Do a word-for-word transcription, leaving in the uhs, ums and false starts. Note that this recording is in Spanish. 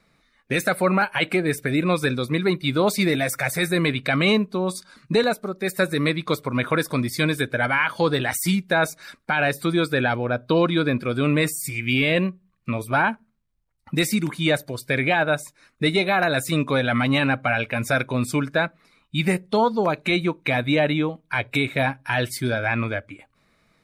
De esta forma hay que despedirnos del dos mil veintidós y de la escasez de medicamentos, de las protestas de médicos por mejores condiciones de trabajo, de las citas para estudios de laboratorio dentro de un mes, si bien nos va, de cirugías postergadas, de llegar a las cinco de la mañana para alcanzar consulta y de todo aquello que a diario aqueja al ciudadano de a pie.